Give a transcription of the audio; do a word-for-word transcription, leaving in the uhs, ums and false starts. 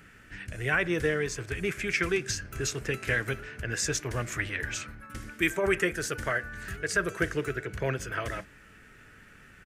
And the idea there is if there are any future leaks, this will take care of it, and the system will run for years. Before we take this apart, let's have a quick look at the components and how it operates.